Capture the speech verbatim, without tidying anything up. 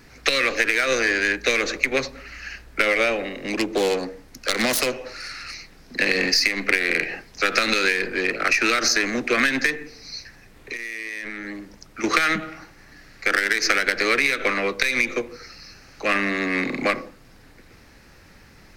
todos los delegados de, de todos los equipos. La verdad, un, un grupo hermoso, eh, siempre tratando de, de ayudarse mutuamente. Eh, Luján, que regresa a la categoría con nuevo técnico, con, bueno,